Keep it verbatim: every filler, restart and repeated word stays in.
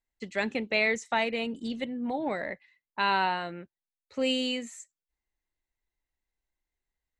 to drunken bears fighting even more. Um, please